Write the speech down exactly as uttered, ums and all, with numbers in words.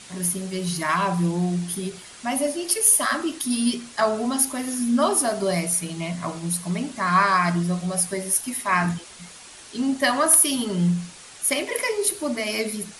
assim, invejável, ou que. Mas a gente sabe que algumas coisas nos adoecem, né? Alguns comentários, algumas coisas que fazem. Então, assim, sempre que a gente puder evitar